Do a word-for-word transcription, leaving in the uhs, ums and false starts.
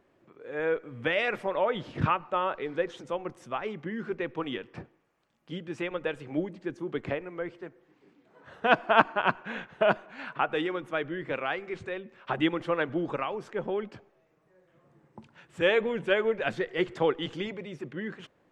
Äh, wer von euch hat da im letzten Sommer zwei Bücher deponiert? Gibt es jemanden, der sich mutig dazu bekennen möchte? Hat da jemand zwei Bücher reingestellt? Hat jemand schon ein Buch rausgeholt? Sehr gut, sehr gut. Also echt toll. Ich liebe diese Bücher.